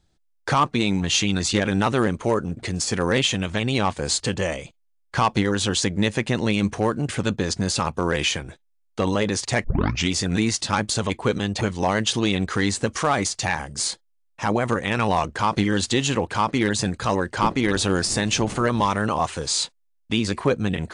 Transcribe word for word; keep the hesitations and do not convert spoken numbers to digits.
Copying machine is yet another important consideration of any office today. Copiers are significantly important for the business operation. The latest technologies in these types of equipment have largely increased the price tags. However, analog copiers, digital copiers, and color copiers are essential for a modern office. These equipment